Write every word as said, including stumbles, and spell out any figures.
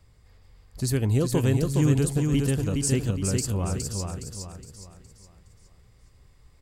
Het is weer een heel tof interview, dus met Pieter, dat zeker het luisteren waard is.